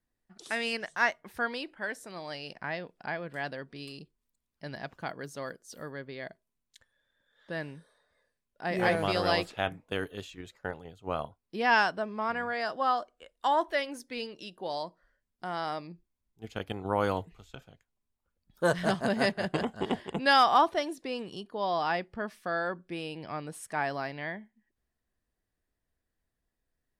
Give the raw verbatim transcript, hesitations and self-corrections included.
I mean, I for me personally, I I would rather be in the Epcot resorts or Riviera than I, yeah. I feel Monorail's like had their issues currently as well. Yeah, the monorail. Well, all things being equal, um, you're taking Royal Pacific. No, all things being equal, I prefer being on the Skyliner.